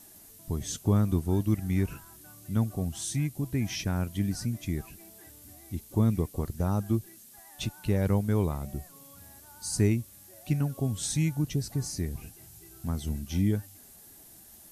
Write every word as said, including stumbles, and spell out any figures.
pois quando vou dormir, não consigo deixar de lhe sentir, e quando acordado, te quero ao meu lado. Sei que não consigo te esquecer, mas um dia